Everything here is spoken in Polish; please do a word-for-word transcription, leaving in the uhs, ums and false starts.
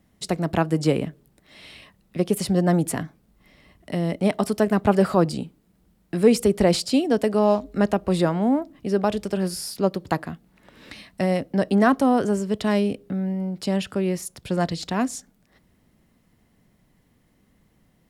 się tak naprawdę dzieje. W jakiej jesteśmy dynamice. Nie? O co tak naprawdę chodzi. Wyjść z tej treści do tego metapoziomu i zobaczyć to trochę z lotu ptaka. No i na to zazwyczaj mm, ciężko jest przeznaczyć czas.